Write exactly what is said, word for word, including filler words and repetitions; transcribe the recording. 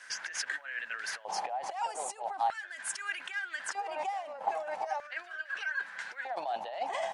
Just disappointed in the results, guys. That was super fun. Let's do it again. Let's do it again. Let's do it again. Maybe we'll do it again. We're here Monday.